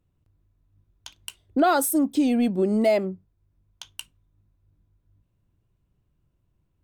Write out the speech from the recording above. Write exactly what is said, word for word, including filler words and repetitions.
Nọọsụ nke iri bụ nne m.